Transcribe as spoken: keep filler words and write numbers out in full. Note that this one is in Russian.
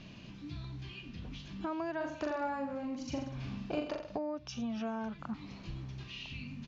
а мы расстраиваемся это очень жарко